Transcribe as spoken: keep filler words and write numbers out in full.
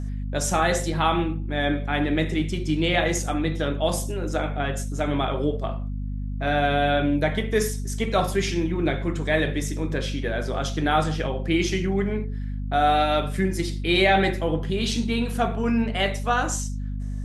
Das heißt, die haben ähm, eine Mentalität, die näher ist am Mittleren Osten als, sagen wir mal, Europa. Ähm, da gibt es, es gibt auch zwischen Juden dann kulturelle ein bisschen Unterschiede. Also aschkenasische, europäische Juden äh, fühlen sich eher mit europäischen Dingen verbunden, etwas.